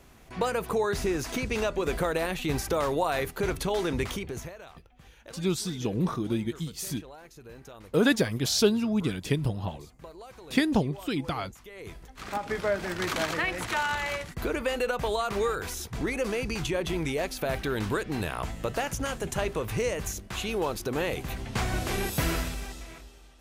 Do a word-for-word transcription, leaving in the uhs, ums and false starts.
But of course, his keeping up with a Kardashian star wife could have told him to keep his head up. 这就是融合的一个意思。而再讲一个深入一点的天童好了，天童最大的 Happy birthday, Rita. Thanks, guys. Could have ended up a lot worse. Rita may be judging the X Factor in Britain now, but that's not the type of hits she wants to make.